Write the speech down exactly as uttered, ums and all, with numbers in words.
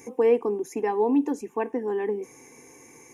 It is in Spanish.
puede conducir a vómitos y fuertes dolores de